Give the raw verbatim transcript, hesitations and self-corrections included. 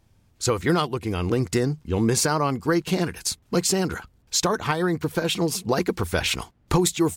So if you're not looking on LinkedIn, you'll miss out on great candidates like Sandra. Start hiring professionals like a professional. Post your